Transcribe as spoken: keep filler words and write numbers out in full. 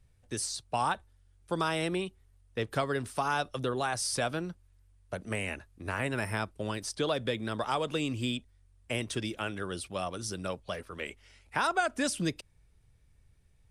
this spot for Miami. They've covered in five of their last seven. But, man, nine and a half points, still a big number. I would lean Heat and to the under as well, but this is a no play for me. How about this one? The